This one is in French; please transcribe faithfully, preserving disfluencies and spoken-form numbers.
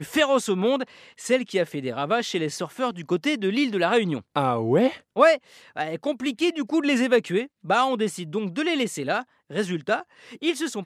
féroce au monde, celle qui a fait des ravages chez les surfeurs du côté de l'île de la Réunion. Ah ouais ? Ouais, euh, compliqué du coup de les évacuer. Bah on décide donc de les laisser là. Résultat, ils se sont